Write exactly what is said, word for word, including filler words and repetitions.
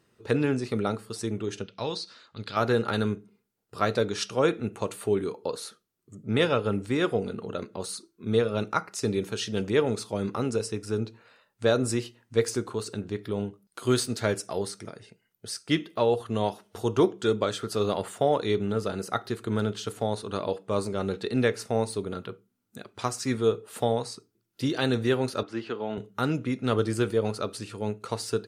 pendeln sich im langfristigen Durchschnitt aus und gerade in einem breiter gestreuten Portfolio aus mehreren Währungen oder aus mehreren Aktien, die in verschiedenen Währungsräumen ansässig sind, werden sich Wechselkursentwicklungen größtenteils ausgleichen. Es gibt auch noch Produkte, beispielsweise auf Fondsebene, seien es aktiv gemanagte Fonds oder auch börsengehandelte Indexfonds, sogenannte ja, passive Fonds, die eine Währungsabsicherung anbieten, aber diese Währungsabsicherung kostet